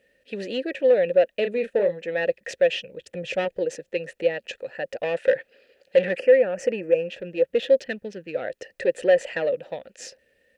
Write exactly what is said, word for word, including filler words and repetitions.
He was eager to learn about every form of dramatic expression which the metropolis of things theatrical had to offer, and her curiosity ranged from the official temples of the art to its less hallowed haunts.